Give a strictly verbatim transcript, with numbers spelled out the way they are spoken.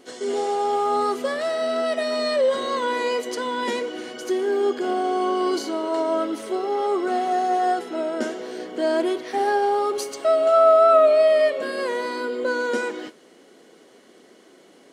More than a lifetime still goes on forever, that it helps to